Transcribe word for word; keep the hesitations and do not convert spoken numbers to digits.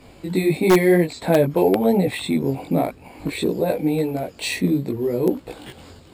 to do here is tie a bowl in if she will not, if she'll let me and not chew the rope.